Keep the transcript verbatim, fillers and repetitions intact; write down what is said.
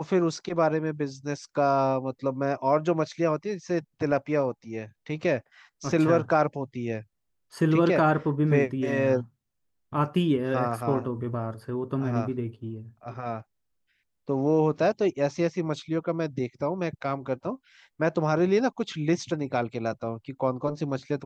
फिर उसके बारे में बिजनेस का मतलब मैं, और जो मछलियां होती है जैसे तिलापिया होती है, ठीक है, अच्छा। सिल्वर कार्प होती है, ठीक सिल्वर है, कार्प भी मिलती है फिर, यहाँ, आती है हाँ एक्सपोर्ट हाँ होके बाहर से, वो तो मैंने हाँ भी देखी है। हाँ, तो वो होता है, तो ऐसी ऐसी मछलियों का मैं देखता हूँ, मैं एक काम करता हूँ, मैं तुम्हारे लिए ना कुछ लिस्ट निकाल के लाता हूँ कि कौन कौन सी मछलियां